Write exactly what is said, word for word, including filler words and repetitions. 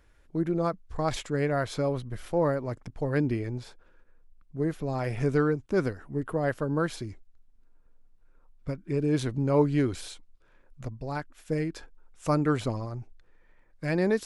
We do not prostrate ourselves before it like the poor Indians. We fly hither and thither. We cry for mercy. But it is of no use. The black fate thunders on, and in its